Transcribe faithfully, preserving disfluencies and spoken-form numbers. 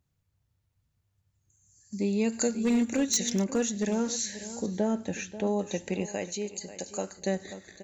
Да я как бы не против, но каждый раз куда-то что-то переходить, это как-то